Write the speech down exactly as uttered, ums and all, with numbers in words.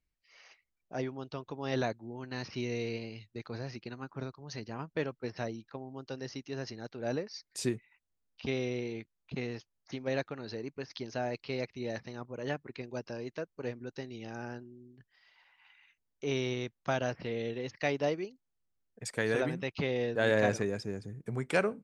Hay un montón como de lagunas y de, de cosas así que no me acuerdo cómo se llaman, pero pues hay como un montón de sitios así naturales Sí. que, que es chimba ir a conocer y pues quién sabe qué actividades tengan por allá, porque en Guatavitat, por ejemplo, tenían eh, para hacer skydiving, Skydiving. solamente que es Ya, muy ya, ya sé, caro. ya sé, ya sé. ¿Es muy caro?